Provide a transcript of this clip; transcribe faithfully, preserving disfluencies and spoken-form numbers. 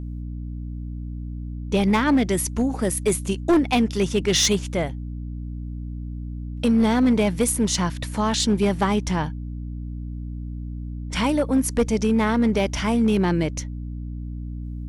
Der Name des Buches ist die unendliche Geschichte. Im Namen der Wissenschaft forschen wir weiter. Teile uns bitte die Namen der Teilnehmer mit.